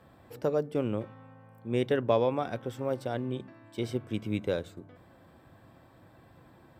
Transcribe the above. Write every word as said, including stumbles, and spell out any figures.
থাকার জন্য মেয়েটার বাবা মা একটা সময় চাননি যে সে পৃথিবীতে আসুক।